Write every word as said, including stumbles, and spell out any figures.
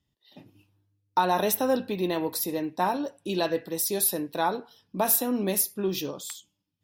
A la resta del Pirineu occidental i la Depressió Central va ser un mes plujós.